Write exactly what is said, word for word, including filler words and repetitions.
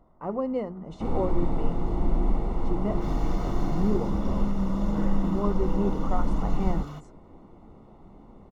I went in as she ordered me. She met me a mule and ordered me to cross my hands.